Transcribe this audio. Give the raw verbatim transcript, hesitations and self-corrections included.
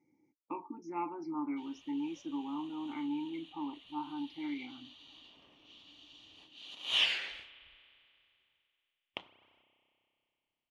Okudzava's mother was the niece of a well-known Armenian poet, Vahan Terian.